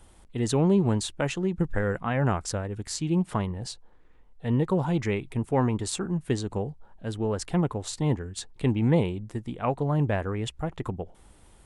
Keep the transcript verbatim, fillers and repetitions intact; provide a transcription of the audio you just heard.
It is only when specially prepared iron oxide of exceeding fineness and nickel hydrate conforming to certain physical as well as chemical standards can be made that the alkaline battery is practicable.